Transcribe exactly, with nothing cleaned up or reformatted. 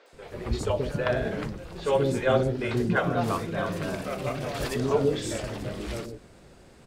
It stops there. So obviously the, the camera back down there. And it looks